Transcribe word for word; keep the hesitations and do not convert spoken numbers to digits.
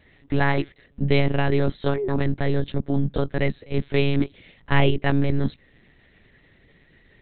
live de Radio Sol noventa y ocho punto tres F M. Ahí también nos